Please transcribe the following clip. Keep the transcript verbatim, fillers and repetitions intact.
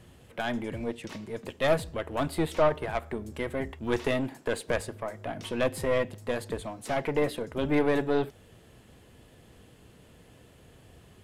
time during which you can give the test, but once you start, you have to give it within the specified time. So let's say the test is on Saturday, so it will be available